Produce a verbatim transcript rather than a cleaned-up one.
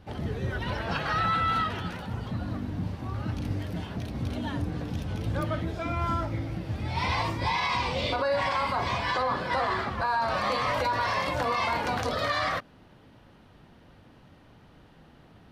Bapak Ibu penonton, tolong, tolong, uh, jangan tolong bantu untuk